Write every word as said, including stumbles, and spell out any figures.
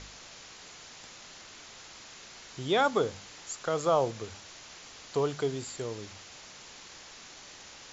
Я бы сказал бы только веселый.